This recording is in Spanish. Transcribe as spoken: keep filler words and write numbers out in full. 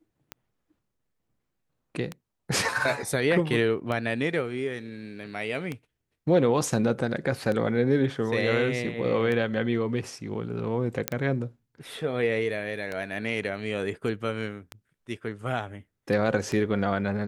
¿Qué? Sa- ¿Sabías que ¿Cómo? el bananero vive en, en Miami? Bueno, vos andate a la casa del bananero y yo voy a ver si puedo ver Sí, a mi amigo Messi, boludo. ¿Vos me estás cargando? yo voy a ir a ver al bananero, amigo, discúlpame, discúlpame. Te va a recibir con la banana